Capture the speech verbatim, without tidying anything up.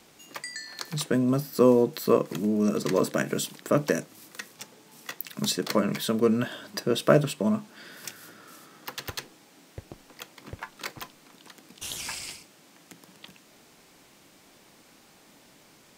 Swing my thoughts. Ooh, that was a lot of spiders. Fuck that. What's the point? Because I'm going to a spider spawner.